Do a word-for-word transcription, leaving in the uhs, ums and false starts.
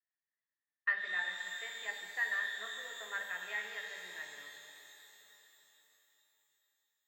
Ante la resistencia pisana, no pudo tomar Cagliari antes de un año.